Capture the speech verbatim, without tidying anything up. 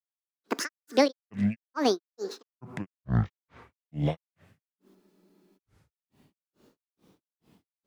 The possibility of falling.